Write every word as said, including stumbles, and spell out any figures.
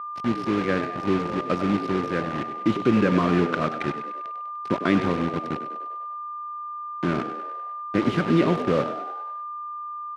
Nicht so sehr, so, also nicht so sehr geliebt. Ich bin der Mario Kart Kid. Zu tausend Prozent. Ja. Ja, ich habe nie aufgehört.